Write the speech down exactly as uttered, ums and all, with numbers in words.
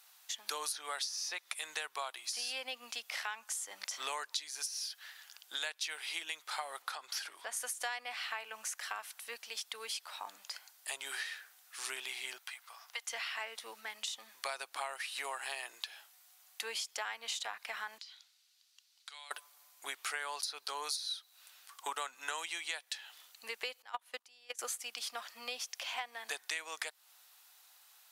Those who are sick in their bodies. Diejenigen, die krank sind. Lord Jesus, let your healing power come through. Lass dass deine Heilungskraft wirklich durchkommt. And you really heal people. Bitte heil du Menschen. By the power of your hand. Durch deine starke Hand. God, we pray also those who don't know you yet. Wir beten auch für die, Jesus, die dich noch nicht kennen. That they will get